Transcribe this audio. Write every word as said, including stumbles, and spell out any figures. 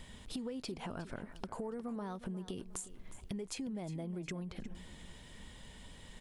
He waited, however, a quarter of a mile from the gates, and the two men then rejoined him.